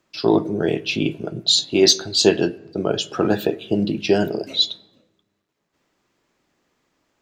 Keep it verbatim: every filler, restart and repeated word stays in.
Extraordinary achievements, he is considered the most prolific Hindi journalist.